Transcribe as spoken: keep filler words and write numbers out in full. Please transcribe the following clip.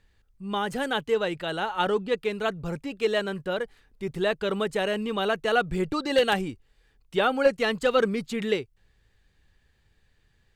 माझ्या नातेवाईकाला आरोग्य केंद्रात भरती केल्यानंतर तिथल्या कर्मचाऱ्यांनी मला त्याला भेटू दिले नाही, त्यामुळे त्यांच्यावर मी चिडले.